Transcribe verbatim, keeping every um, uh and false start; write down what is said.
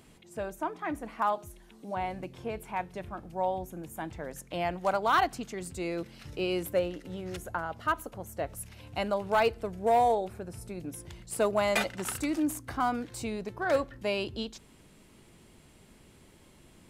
So sometimes it helps when the kids have different roles in the centers. And what a lot of teachers do is they use uh, popsicle sticks and they'll write the role for the students. So when the students come to the group, they each